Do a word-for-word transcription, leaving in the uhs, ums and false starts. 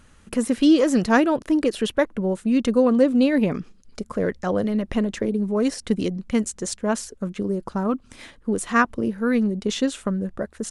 Because if he isn't, I don't think it's respectable for you to go and live near him, declared Ellen in a penetrating voice, to the intense distress of Julia Cloud, who was happily hurrying the dishes from the breakfast